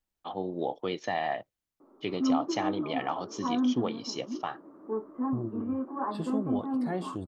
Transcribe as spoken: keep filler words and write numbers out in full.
然后我会在这个叫家里面，然后自己做一些饭。嗯，其实我一开始